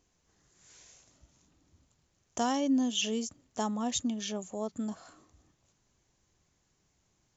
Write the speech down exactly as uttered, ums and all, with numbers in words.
тайна жизнь домашних животных